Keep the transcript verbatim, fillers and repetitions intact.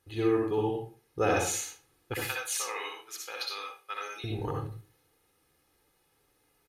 durable, less. A fat sorrow is better than a lean one.